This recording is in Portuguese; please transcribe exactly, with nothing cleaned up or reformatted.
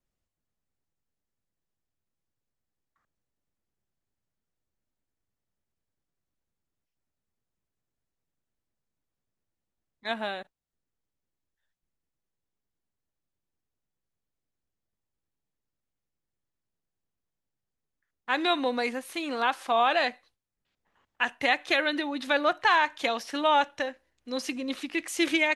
Aham. Ah, meu amor, mas assim, lá fora, até a Carrie Underwood vai lotar, que é o se lota. Não significa que se vier